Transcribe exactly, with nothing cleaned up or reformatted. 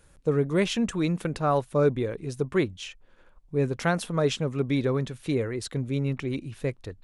The regression to infantile phobia is the bridge, where the transformation of libido into fear is conveniently effected.